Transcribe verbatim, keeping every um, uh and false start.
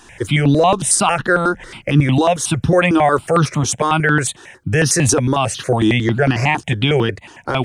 If you love soccer and you love supporting our first responders, this is a must for you. You're going to have to do it. Uh,